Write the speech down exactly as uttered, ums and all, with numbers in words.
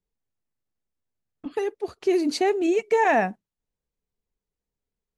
É porque a gente é amiga.